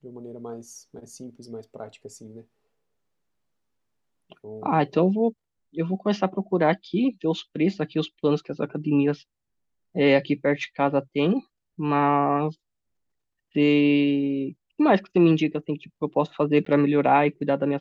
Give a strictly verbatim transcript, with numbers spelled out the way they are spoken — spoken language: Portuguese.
de uma maneira mais, mais simples, mais prática, assim, né? Então, Ah, então eu vou, eu vou começar a procurar aqui, ver os preços aqui, os planos que as academias é, aqui perto de casa têm, mas você... o que mais que você me indica assim, que eu posso fazer para melhorar e cuidar da minha